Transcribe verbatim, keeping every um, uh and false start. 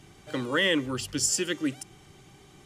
Ran were specifically